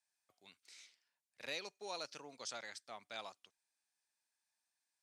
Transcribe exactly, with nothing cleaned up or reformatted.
kun reilu puolet runkosarjasta on pelattu.